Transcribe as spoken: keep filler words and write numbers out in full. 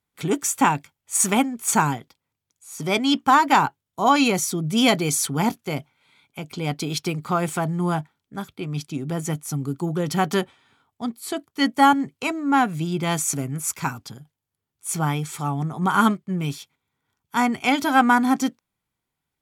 Glückstag, Sven zahlt. Sveni paga, oye su dia de suerte, erklärte ich den Käufern nur, nachdem ich die Übersetzung gegoogelt hatte, und zückte dann immer wieder Svens Karte. Zwei Frauen umarmten mich. Ein älterer Mann hatte